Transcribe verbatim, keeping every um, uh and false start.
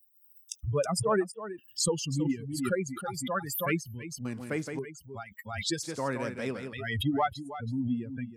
But I started, I started social media. It's crazy. crazy. I started, started Facebook, Facebook when Facebook, Facebook like, like just started, started at Baylor. Right? If you watch, you watch the movie, I think